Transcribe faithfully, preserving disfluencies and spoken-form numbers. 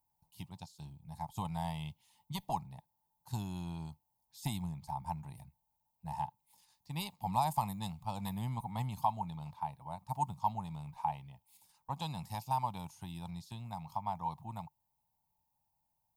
คิดว่าจะซื้อนะครับส่วนในญี่ปุ่นเนี่ยคือ สี่หมื่นสามพัน เหรียญนะฮะทีนี้ผมเล่าให้ฟังนิดนึงเพราะในนี้ไม่มีข้อมูลในเมืองไทยแต่ว่าถ้าพูดถึงข้อมูลในเมืองไทยเนี่ยรถยนต์อย่าง Tesla Model ทรีตอนนี้ซึ่งนำเข้ามาโดยผู้นำ